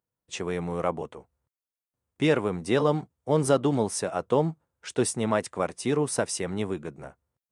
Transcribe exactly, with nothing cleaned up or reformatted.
работу. Первым делом он задумался о том, что снимать квартиру совсем невыгодно.